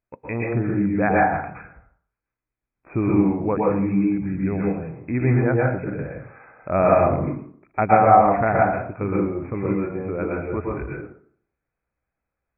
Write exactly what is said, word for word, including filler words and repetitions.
anchor you back to what you need to be doing. Even yesterday, um, I got off track because of some of the things that I twisted.